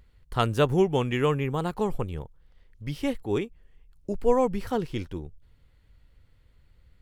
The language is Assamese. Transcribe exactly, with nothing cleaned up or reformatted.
থাঞ্জাভুৰ মন্দিৰৰ নিৰ্মাণ আকৰ্ষণীয়, বিশেষকৈ ওপৰৰ বিশাল শিলটো।